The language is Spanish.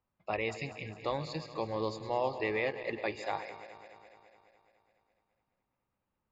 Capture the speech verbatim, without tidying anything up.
Aparecen entonces como dos modos de ver el paisaje.